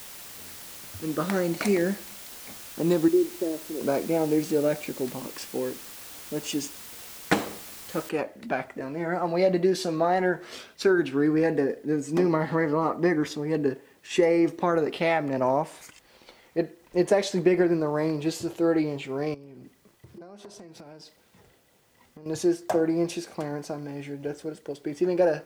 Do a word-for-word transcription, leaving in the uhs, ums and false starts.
And behind here, I never did fasten it back down. There's the electrical box for it. Let's just tuck that back down there. Um, we had to do some minor surgery. We had to, this new microwave is a lot bigger, so we had to shave part of the cabinet off. It It's actually bigger than the range. This is a thirty inch range. No, it's the same size. And this is thirty inches clearance I measured. That's what it's supposed to be. It's even got a